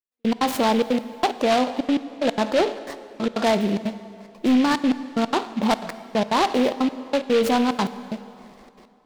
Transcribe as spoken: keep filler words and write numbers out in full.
কিনা ছোৱালীৰ তেওঁ ল'ৰাটোক লগাই দিলে। ইমান ভটকা এই অঞ্চলৰ কেইজনৰ আছে